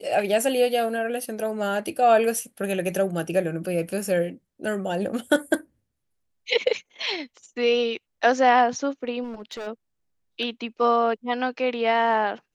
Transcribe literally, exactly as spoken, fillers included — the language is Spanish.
había salido ya de una relación traumática o algo así, porque lo que traumática lo no podía pues, ser normal nomás. Sí, o sea, sufrí mucho y tipo ya no quería